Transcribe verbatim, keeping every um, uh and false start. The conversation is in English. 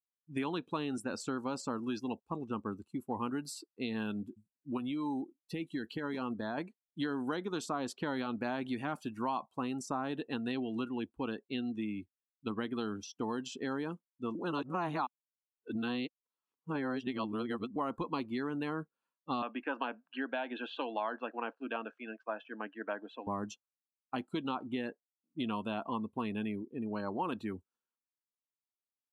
The only planes that serve us are these little puddle jumper, the Q four hundreds. And when you take your carry-on bag, your regular size carry-on bag, you have to drop plane side, and they will literally put it in the the regular storage area. The when I where I put my gear in there, uh, because my gear bag is just so large. Like when I flew down to Phoenix last year, my gear bag was so large, I could not get you know that on the plane any any way I wanted to.